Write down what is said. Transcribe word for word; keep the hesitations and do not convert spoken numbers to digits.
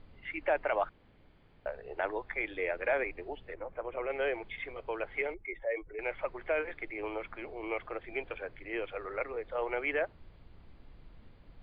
necesita trabajar en algo que le agrade y le guste, ¿no? Estamos hablando de muchísima población que está en plenas facultades, que tiene unos, unos conocimientos adquiridos a lo largo de toda una vida